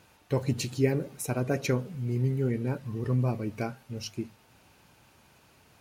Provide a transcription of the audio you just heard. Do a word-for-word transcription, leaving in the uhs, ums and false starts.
Toki txikian zaratatxo ñimiñoena Burrunba baita, noski.